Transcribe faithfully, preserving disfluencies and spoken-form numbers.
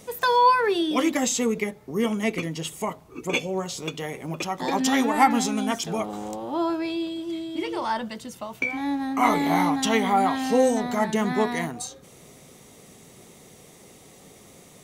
Story. What do you guys say we get real naked and just fuck for the whole rest of the day, and we'll talk about, I'll tell you what happens in the next story. book. You think a lot of bitches fall for that? Oh yeah, I'll tell you how a whole goddamn book ends.